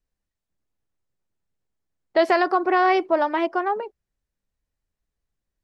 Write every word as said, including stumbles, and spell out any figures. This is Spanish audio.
Entonces lo he comprado ahí por lo más económico.